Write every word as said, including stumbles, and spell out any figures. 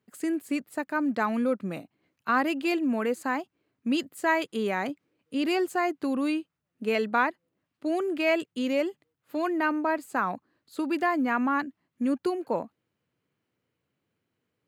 vaccine ᱥᱤᱫ ᱥᱟᱠᱟᱢ download ᱢᱮ ᱟᱨᱮᱜᱮᱞ ᱢᱚᱲᱮᱥᱟᱭ, ᱢᱤᱫᱥᱟᱭ ᱮᱭᱟᱭ, ᱤᱨᱟᱹᱞᱥᱟᱭ ᱛᱩᱨᱩᱭ ᱜᱮᱞᱵᱟᱨ, ᱯᱩᱱᱜᱮᱞ ᱤᱨᱟᱹᱞ ᱯᱷᱚᱱ ᱱᱚᱢᱵᱚᱨ ᱥᱟᱣ ᱥᱩᱵᱤᱫᱷ ᱧᱟᱢᱟᱱ ᱧᱩᱛᱩᱢ ᱠᱚ